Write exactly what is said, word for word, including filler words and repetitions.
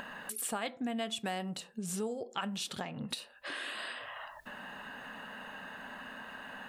Zeitmanagement so anstrengend.